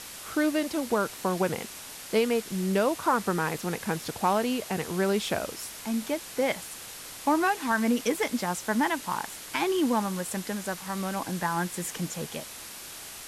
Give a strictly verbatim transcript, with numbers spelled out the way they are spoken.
proven to work for women. They make no compromise when it comes to quality, and it really shows. And get this, Hormone Harmony isn't just for menopause. Any woman with symptoms of hormonal imbalances can take it.